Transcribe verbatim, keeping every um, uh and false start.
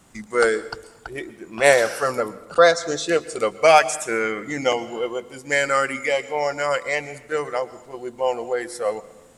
but man, from the craftsmanship to the box to, you know, what this man already got going on and this build, I was completely blown away. So